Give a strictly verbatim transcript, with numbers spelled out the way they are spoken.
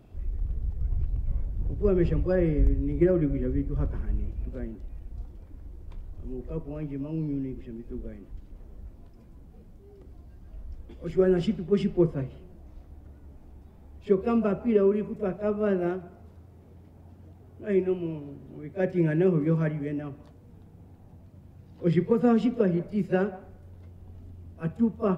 Kwa meshambwari ningira uli kuja vitu hapa hani tukaini. Mukapo wanje maunyu ni kushambitu tukaini. Oshwana shitu poshi pothai. Shokamba pila uli kupa kavala. Ai no mu wikati ngana ho yo hari wena. Oshipotha shitu hitisa atupa